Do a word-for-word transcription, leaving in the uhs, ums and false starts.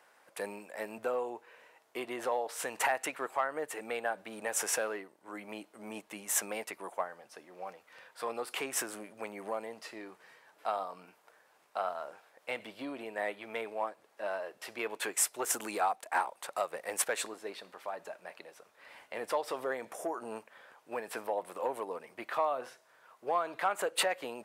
And, and though it is all syntactic requirements, it may not be necessarily re meet, meet the semantic requirements that you're wanting. So in those cases, when you run into um, uh, ambiguity in that, you may want uh, to be able to explicitly opt out of it, and specialization provides that mechanism. And it's also very important when it's involved with overloading, because one, concept checking